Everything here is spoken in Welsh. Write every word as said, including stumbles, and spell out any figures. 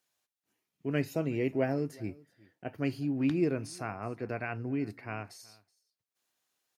Wnaethon ni ei gweld hi, ac mae hi wir yn sâl gyda'r annwyd cas.